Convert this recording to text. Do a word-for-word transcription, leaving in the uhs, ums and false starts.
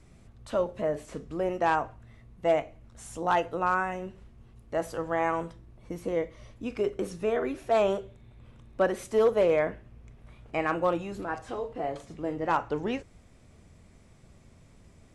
Topaz to blend out that slight line that's around his hair. You could, it's very faint, but it's still there. And I'm going to use my Topaz to blend it out. The reason